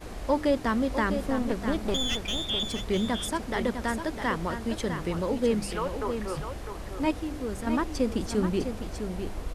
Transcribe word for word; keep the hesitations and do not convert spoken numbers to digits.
OK tám mươi tám Phương được biết đến trực tuyến đặc sắc đã đập tan tất cả mọi quy chuẩn về mẫu game slot. Ngay khi vừa ra mắt trên thị trường điện